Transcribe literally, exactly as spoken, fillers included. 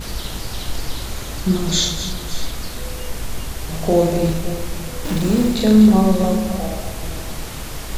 Нож в коме детям молоко.